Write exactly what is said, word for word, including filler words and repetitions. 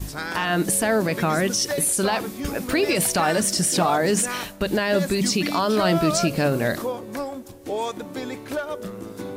Um, Sarah Rickard, celeb- previous stylist to stars, but now boutique, online boutique owner.